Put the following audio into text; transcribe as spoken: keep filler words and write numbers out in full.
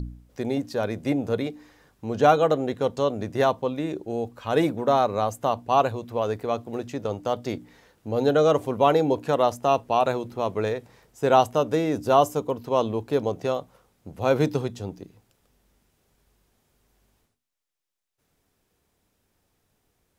तीन चार दिन धरी मुजागड़ निकट निधियापल्ली और खारीगुड़ा रास्ता पार होता देखा मिली। दंताटी भंजनगर फुलबाणी मुख्य रास्ता पार होता बेले से रास्ता दे जास करुवा लोके मध्य भयभीत होइछन्ति।